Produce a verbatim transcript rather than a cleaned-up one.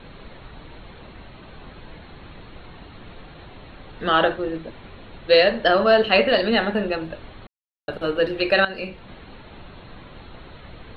ما اعرفوش ده. بجد هو الحاجات الالماني عامه جامده. ما تهزريش، بيتكلم عن ايه؟